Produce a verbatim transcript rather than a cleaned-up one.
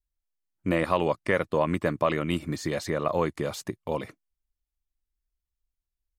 Ne ei halua kertoa, miten paljon ihmisiä siellä oikeasti oli.